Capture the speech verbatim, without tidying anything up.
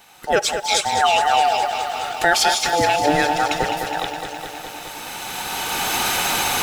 Versus